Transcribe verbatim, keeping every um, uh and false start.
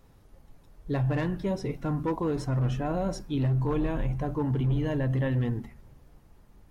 Las branquias están poco desarrolladas y la cola está comprimida lateralmente.